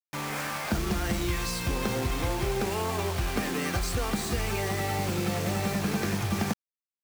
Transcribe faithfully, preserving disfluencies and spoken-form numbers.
Am I useful? Maybe I'll stop singing.